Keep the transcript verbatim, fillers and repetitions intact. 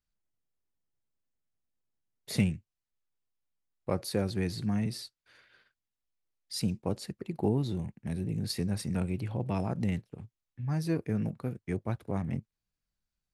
Sim, pode ser às vezes, mas sim, pode ser perigoso, mas eu digo assim, assim, de alguém de roubar lá dentro. Mas eu, eu nunca, eu particularmente.